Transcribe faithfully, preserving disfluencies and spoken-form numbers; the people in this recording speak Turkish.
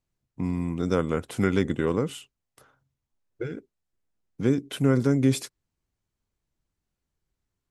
Hmm, ne derler? Tünele giriyorlar. Ve, ve tünelden geçtik.